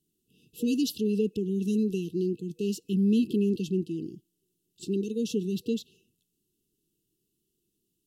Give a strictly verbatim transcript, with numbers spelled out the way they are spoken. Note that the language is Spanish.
Fue destruido por orden de Hernán Cortés en mil quinientos veintiuno. Sin embargo, sus restos